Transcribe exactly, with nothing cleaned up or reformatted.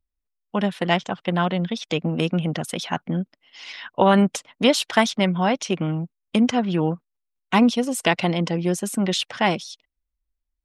oder vielleicht auch genau den richtigen Wegen hinter sich hatten. Und wir sprechen im heutigen Interview, eigentlich ist es gar kein Interview, es ist ein Gespräch,